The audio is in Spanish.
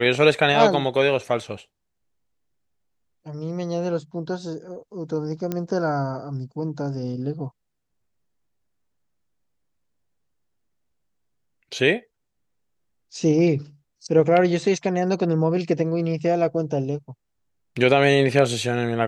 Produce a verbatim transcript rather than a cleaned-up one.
Porque yo solo he escaneado Ah, como códigos falsos. a mí me añade los puntos eh, automáticamente a, la, a mi cuenta de Lego. ¿Sí? Sí, pero claro, yo estoy escaneando con el móvil que tengo iniciada la cuenta de Lego. Yo también he iniciado sesión en la